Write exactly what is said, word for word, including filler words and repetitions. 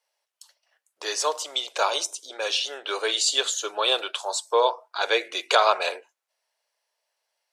Des antimilitaristes imaginent de réussir ce moyen de transport avec des caramels.